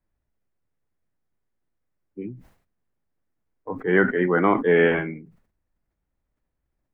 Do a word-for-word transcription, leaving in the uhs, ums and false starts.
Sí. Ok, ok, bueno, eh,